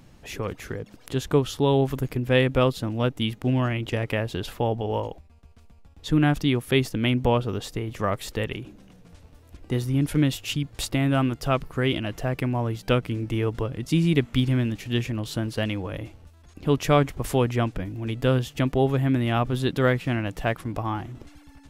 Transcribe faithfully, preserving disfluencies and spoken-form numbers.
short trip. Just go slow over the conveyor belts and let these boomerang jackasses fall below. Soon after, you'll face the main boss of the stage, Rocksteady. There's the infamous cheap stand on the top crate and attack him while he's ducking deal, but it's easy to beat him in the traditional sense anyway. He'll charge before jumping. When he does, jump over him in the opposite direction and attack from behind.